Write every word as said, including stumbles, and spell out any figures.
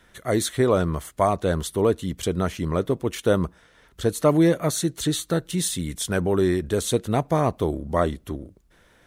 Aeschylem v pátém století před naším letopočtem představuje asi tři sta tisíc neboli deset na pátou bajtů.